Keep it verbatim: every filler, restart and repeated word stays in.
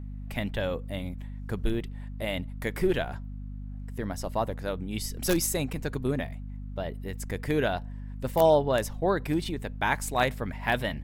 Kento and Kabut and Kakuta. I threw myself out there because I'm, used, I'm so used to saying Kento Kabune, but it's Kakuta. The fall was Horiguchi with a backslide from heaven.